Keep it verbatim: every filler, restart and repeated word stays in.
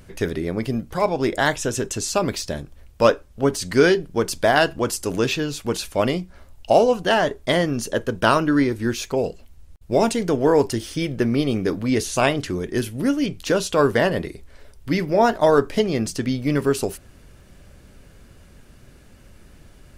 activity, and we can probably access it to some extent. But what's good, what's bad, what's delicious, what's funny, all of that ends at the boundary of your skull. Wanting the world to heed the meaning that we assign to it is really just our vanity. We want our opinions to be universal.